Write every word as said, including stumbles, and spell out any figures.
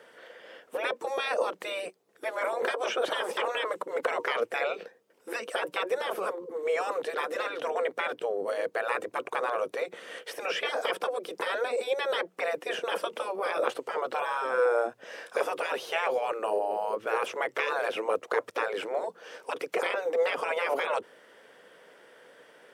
βλέπουμε ότι δημιουργούν κάπως σαν να φτιάχνουν ένα μικροκαρτέλ και αντί να μειώνουν, αντί να λειτουργούν υπέρ του ε, πελάτη, υπέρ του καταναλωτή, στην ουσία αυτό που κοιτάνε είναι να υπηρετήσουν αυτό το, ας το πάμε τώρα, αυτό το αρχαίγωνο, ας πούμε, κάλεσμα του καπιταλισμού, ότι αν τη μια χρονιά βγάλω